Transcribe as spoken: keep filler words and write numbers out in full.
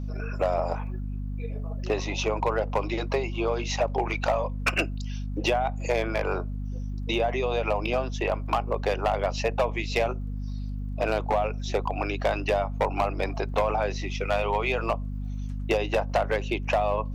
la decisión correspondiente y hoy se ha publicado ya en el Diario de la Unión, se llama lo que es la Gaceta Oficial, en el cual se comunican ya formalmente todas las decisiones del gobierno y ahí ya está registrado